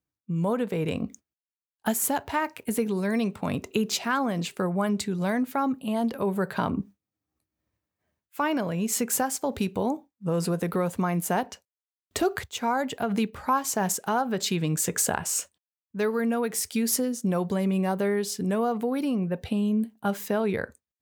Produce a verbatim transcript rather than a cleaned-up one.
motivating. A setback is a learning point, a challenge for one to learn from and overcome. Finally, successful people, those with a growth mindset, took charge of the process of achieving success. There were no excuses, no blaming others, no avoiding the pain of failure.